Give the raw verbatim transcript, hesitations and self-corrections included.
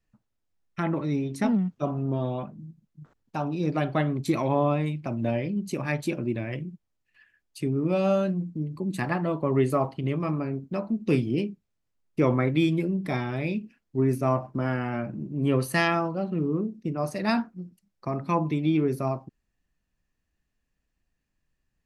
Hà Nội thì chắc Ừ. tầm ờ, tao nghĩ là loanh quanh một triệu thôi, tầm đấy, triệu hai triệu gì đấy, chứ ờ, cũng chả đắt đâu. Còn resort thì nếu mà, mà nó cũng tùy ý. Kiểu mày đi những cái resort mà nhiều sao các thứ thì nó sẽ đắt, còn không thì đi resort